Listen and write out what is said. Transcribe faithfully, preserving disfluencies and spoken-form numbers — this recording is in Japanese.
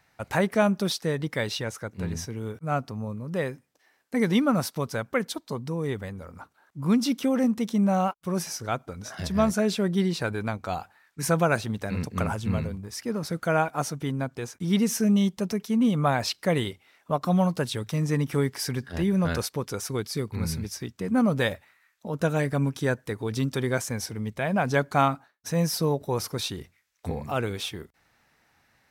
体感として理解しやすかったりするなと思うので、だけど今のスポーツはやっぱりちょっとどう言えばいいんだろうな、軍事教練的なプロセスがあったんです、はいはい、一番最初はギリシャでなんか憂さ晴らしみたいなとこから始まるんですけど、うんうんうん、それから遊びになってイギリスに行った時にまあしっかり若者たちを健全に教育するっていうのとスポーツがすごい強く結びついて、はいはい、なのでお互いが向き合ってこう陣取り合戦するみたいな、若干戦争をこう少しこうある種